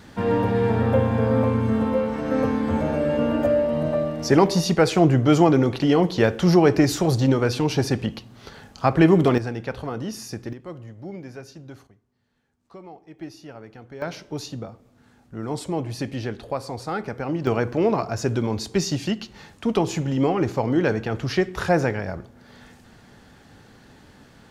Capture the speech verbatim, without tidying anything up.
C'est l'anticipation du besoin de nos clients qui a toujours été source d'innovation chez Cepic. Rappelez-vous que dans les années quatre-vingt-dix, c'était l'époque du boom des acides de fruits. Comment épaissir avec un pH aussi bas? Le lancement du Cepigel trois cent cinq a permis de répondre à cette demande spécifique tout en sublimant les formules avec un toucher très agréable.